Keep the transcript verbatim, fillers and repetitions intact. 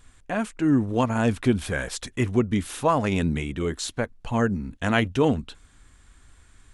After what I've confessed, it would be folly in me to expect pardon, and I don't.